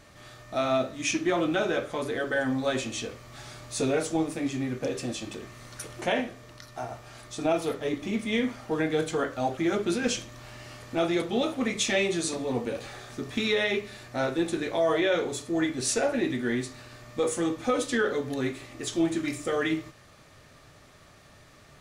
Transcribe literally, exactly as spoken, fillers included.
Uh, you should be able to know that because of the heir-bearing relationship. So that's one of the things you need to pay attention to. Okay? Uh, so now that's our A P view. We're going to go to our L P O position. Now the obliquity changes a little bit. The P A, uh, then to the R E O, it was forty to seventy degrees, but for the posterior oblique, it's going to be thirty